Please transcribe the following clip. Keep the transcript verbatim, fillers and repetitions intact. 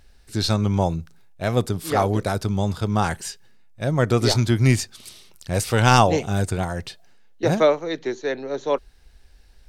Dus aan de man. Hè, want de vrouw ja, wordt uit de man gemaakt. Hè, maar dat is ja. natuurlijk niet het verhaal, nee. uiteraard. Ja, het is een soort